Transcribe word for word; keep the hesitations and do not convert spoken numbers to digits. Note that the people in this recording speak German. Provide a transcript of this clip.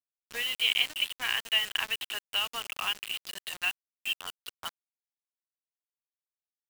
Würde dir endlich mal an, deinen Arbeitsplatz sauber und ordentlich zu hinterlassen, Schnauze.